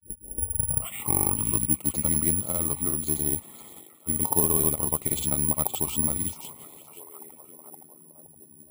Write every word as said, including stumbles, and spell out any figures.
Y también a los miembros del coro de la Orquesta Marcos Madrid.